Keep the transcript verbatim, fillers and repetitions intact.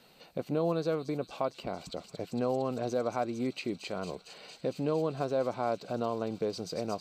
If no one has ever been a podcaster, if no one has ever had a YouTube channel, if no one has ever had an online business in